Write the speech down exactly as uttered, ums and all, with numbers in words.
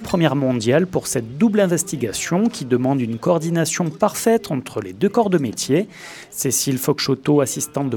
Première mondiale pour cette double investigation qui demande une coordination parfaite entre les deux corps de métier. Cécile Foxchotto, assistante de